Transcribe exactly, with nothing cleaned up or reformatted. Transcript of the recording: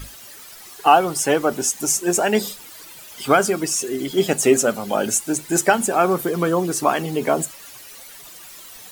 Album selber, das, das ist eigentlich, ich weiß nicht, ob ich's, ich, ich erzähle es einfach mal. Das, das, das ganze Album für Immer Jung, das war eigentlich eine ganz